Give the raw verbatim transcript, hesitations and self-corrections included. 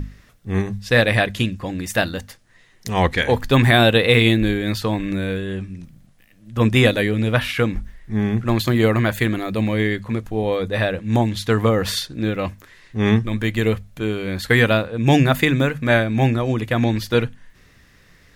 Mm. Så är det här King Kong istället. Okay. Och de här är ju nu en sån... De delar ju universum. Mm. De som gör de här filmerna, de har ju kommit på det här Monsterverse nu då. Mm. De bygger upp, ska göra många filmer med många olika monster.